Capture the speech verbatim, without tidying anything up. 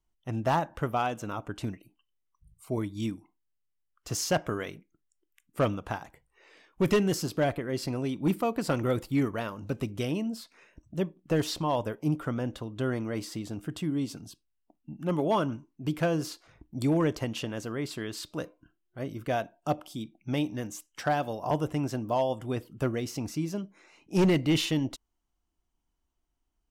And that provides an opportunity for you to separate from the pack. Within This Is Bracket Racing Elite, we focus on growth year-round, but the gains, they're, they're small, they're incremental during race season for two reasons. Number one, because your attention as a racer is split, right? You've got upkeep, maintenance, travel, all the things involved with the racing season, in addition to